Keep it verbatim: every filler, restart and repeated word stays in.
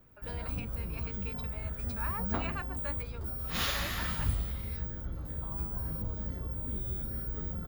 Hablo de la gente de viajes que he hecho, me han dicho, ah, tú viajas bastante. Yo,